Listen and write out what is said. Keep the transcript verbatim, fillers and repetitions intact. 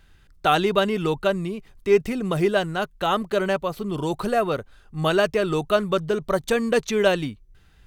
तालिबानी लोकांनी तेथील महिलांना काम करण्यापासून रोखल्यावर मला त्या लोकांबद्दल प्रचंड चीड आली.